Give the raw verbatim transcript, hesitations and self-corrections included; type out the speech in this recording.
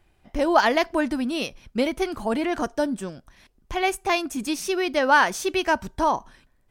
배우 알렉 볼드윈이 맨해튼 거리를 걷던 중 팔레스타인 지지 시위대와 시비가 붙어